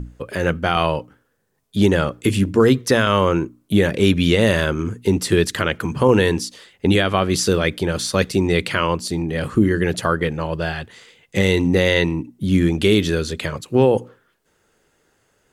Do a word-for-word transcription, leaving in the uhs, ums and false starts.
and about, you know, if you break down, you know, A B M into its kind of components, and you have obviously like, you know, selecting the accounts and, you know, who you're going to target and all that, and then you engage those accounts. Well,